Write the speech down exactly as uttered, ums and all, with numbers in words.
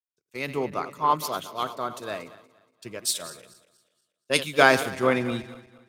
FanDuel.com slash locked on today to get started. Thank you guys for joining me